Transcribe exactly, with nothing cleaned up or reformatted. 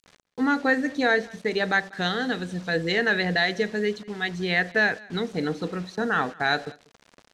Uma coisa que eu acho que seria bacana você fazer, na verdade, é fazer tipo uma dieta, não sei, não sou profissional, tá?